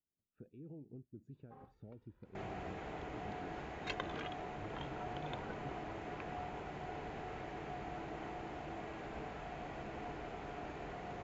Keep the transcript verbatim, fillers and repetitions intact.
Verehrung und mit Sicherheit auch Salty Verehrung.